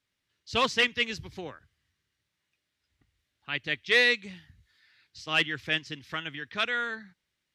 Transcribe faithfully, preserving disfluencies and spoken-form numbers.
So same thing as before. High-tech jig. Slide your fence in front of your cutter.